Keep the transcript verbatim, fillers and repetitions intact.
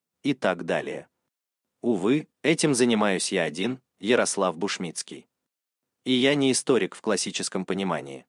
и так далее. Увы, этим занимаюсь я один, Ярослав Бушмицкий. И я не историк в классическом понимании.